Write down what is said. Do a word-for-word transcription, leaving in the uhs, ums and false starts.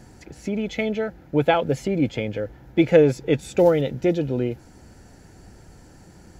C D changer without the C D changer because it's storing it digitally